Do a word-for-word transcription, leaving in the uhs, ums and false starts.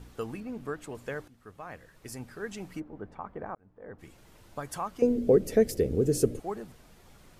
the leading virtual therapy provider is encouraging people to talk it out in therapy by talking or texting with a supportive